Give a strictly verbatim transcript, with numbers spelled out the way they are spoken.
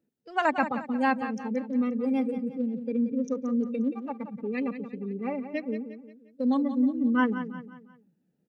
toda la capacidad para saber tomar buenas decisiones, pero incluso cuando tenemos la capacidad y la posibilidad de hacerlo, tomamos muy malas decisiones.